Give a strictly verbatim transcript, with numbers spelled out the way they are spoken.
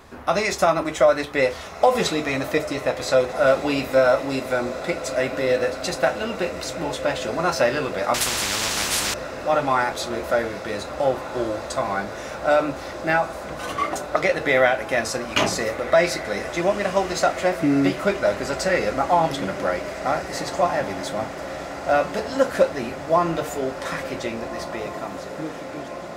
I think it's time that we try this beer. Obviously, being the fiftieth episode, uh, we've uh, we've um, picked a beer that's just that little bit more special. When I say a little bit, I'm talking a lot. One of my absolute favourite beers of all time. Um, now, I'll get the beer out again so that you can see it. But basically, do you want me to hold this up, Trev? Mm. Be quick though, because I tell you, my arm's going to break. Right? This is quite heavy, this one. Uh, but look at the wonderful packaging that this beer comes in.